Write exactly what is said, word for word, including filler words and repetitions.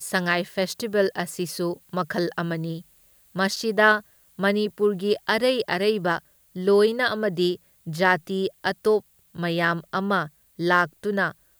ꯁꯉꯥꯏ festival ꯑꯁꯤꯁꯨ ꯃꯈꯜ ꯑꯃꯅꯤ, ꯃꯁꯤꯗ ꯃꯅꯤꯄꯨꯔꯒꯤ ꯑꯔꯩ ꯑꯔꯩꯕ ꯂꯣꯏꯅ ꯑꯃꯗꯤ ꯖꯥꯇꯤ ꯑꯇꯣꯞ ꯃꯌꯥꯝ ꯑꯃ ꯂꯥꯛꯇꯨꯅ